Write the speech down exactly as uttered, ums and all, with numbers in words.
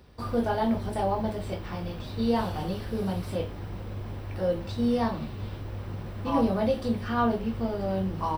คือตอนแรกหนูเข้าใจว่ามันจะเสร็จภายในเที่ยงแต่นี่คือมันเสร็จเกินเที่ยงนี่หนูยังไม่ได้กินข้าวเลยพี่เฟิร์น